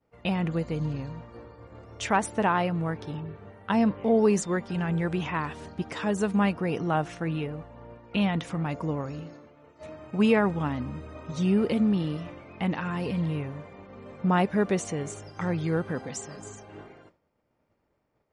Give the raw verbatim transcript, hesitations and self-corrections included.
and within you. Trust that I am working. I am always working on your behalf because of my great love for you and for my glory. We are one, you and me, and I and you. My purposes are your purposes.